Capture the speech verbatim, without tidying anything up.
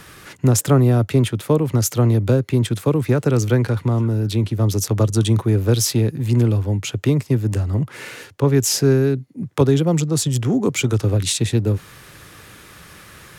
Na stronie A pięć utworów, na stronie B pięć utworów. Ja teraz w rękach mam, dzięki wam za co bardzo dziękuję, wersję winylową, przepięknie wydaną. Powiedz, podejrzewam, że dosyć długo przygotowaliście się do